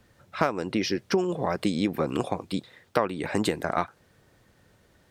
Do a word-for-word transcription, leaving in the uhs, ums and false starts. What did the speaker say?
汉文帝是中华第一文皇帝，道理也很简单啊。